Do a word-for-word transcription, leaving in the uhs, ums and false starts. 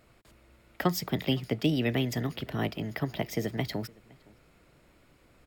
Consequently, the D remains unoccupied in complexes of metals.